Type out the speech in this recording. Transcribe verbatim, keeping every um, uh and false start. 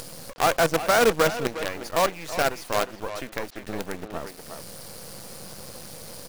As a fan of wrestling games, are you satisfied with what two K's been delivering the past?